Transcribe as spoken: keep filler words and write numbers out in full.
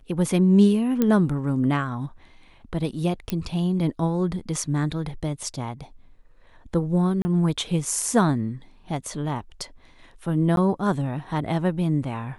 It was a mere lumber room now, but it yet contained an old dismantled bedstead, the one on which his son had slept, for no other had ever been there.